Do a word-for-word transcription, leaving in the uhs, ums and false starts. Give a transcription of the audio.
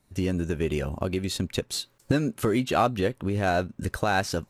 at the end of the video. I'll give you some tips. Then for each object, we have the class of